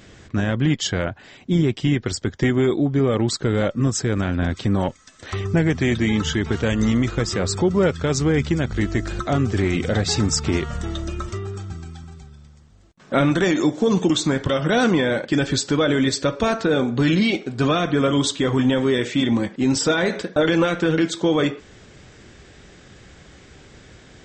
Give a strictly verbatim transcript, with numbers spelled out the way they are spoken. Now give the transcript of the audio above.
аблічча і якія перспектывы ў беларускага нацыянальнага кіно. На гэтыя ды іншыя пытанні Міхася з Коблы адказвае кінакрытык Андрей Расінскі. Андрей, у конкурснай праграме кінафестывалю «Лістапад» былі два беларускія гульнявыя фільмы «Інсайд» Рэнаты Грыцковай